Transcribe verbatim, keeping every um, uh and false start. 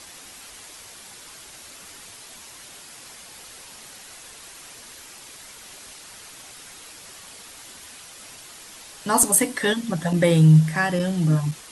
Nossa, você canta também. Caramba.